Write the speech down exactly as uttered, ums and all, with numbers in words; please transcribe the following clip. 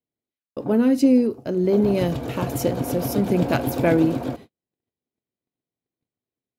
But when I do a linear pattern, so something that's very